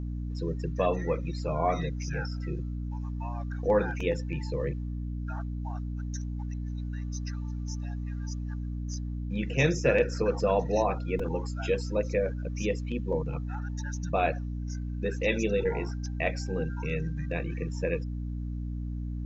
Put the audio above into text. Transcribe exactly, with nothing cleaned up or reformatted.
so it's above what you saw on the P S two. Or the P S P, sorry. You can set it so it's all blocky and it looks just like a, a P S P blown up, but this emulator is excellent in that you can set it